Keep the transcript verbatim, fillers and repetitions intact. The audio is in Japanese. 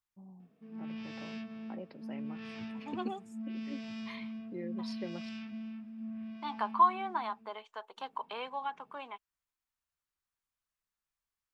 ああ、なるほど。ありがとうございます。いろいろ知れました。なんかこういうのやってる人って結構英語が得意な